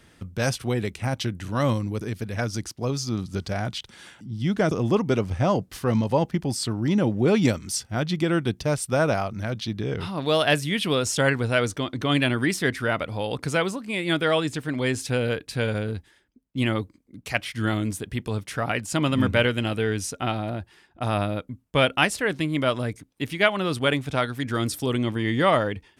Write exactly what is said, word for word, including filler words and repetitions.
The best way to catch a drone with if it has explosives attached. You got a little bit of help from, of all people, Serena Williams. How'd you get her to test that out, and how'd she do? Oh, well, as usual, it started with I was go going down a research rabbit hole because I was looking at, you know, there are all these different ways to, to you know, catch drones that people have tried. Some of them mm. are better than others. Uh, uh, but I started thinking about, like, if you got one of those wedding photography drones floating over your yard,